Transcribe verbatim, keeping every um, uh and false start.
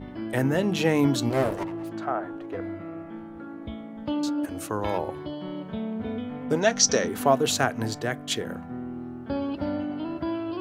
And then James knew it was time to get once and for all. The next day, Father sat in his deck chair.